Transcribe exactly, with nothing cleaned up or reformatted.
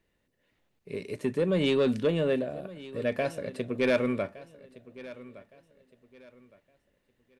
Eh, este tema llegó el dueño de la, de la casa, ¿cachai? Porque era arrendada.